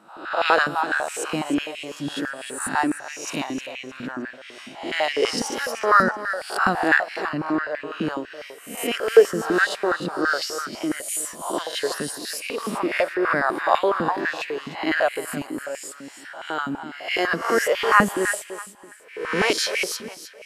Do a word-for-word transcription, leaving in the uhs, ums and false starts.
I'm Scandinavian German. I'm Scandinavian German. And it's just more of that kind of northern feel. Saint Louis is much more diverse in its cultures. There's just people from everywhere, all over the country, end up in Saint Louis. Um, and of course, it has this rich history.